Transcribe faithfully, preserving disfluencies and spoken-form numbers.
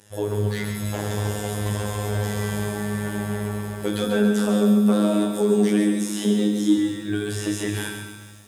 Prolonge. Peut-être pas prolonger s'il est dit le cessez-le.